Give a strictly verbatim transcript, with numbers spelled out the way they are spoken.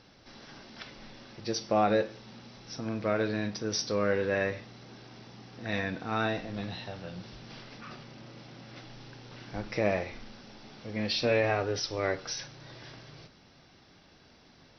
I just bought it. Someone brought it into the store today, and I am in heaven. Okay, we're going to show you how this works.